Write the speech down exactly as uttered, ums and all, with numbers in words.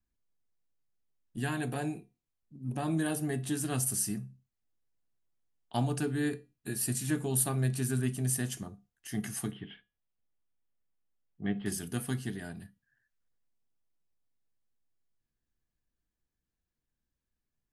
Yani ben ben biraz Medcezir hastasıyım. Ama tabii e, seçecek olsam Medcezir'dekini seçmem. Çünkü fakir. Medcezir'de fakir yani.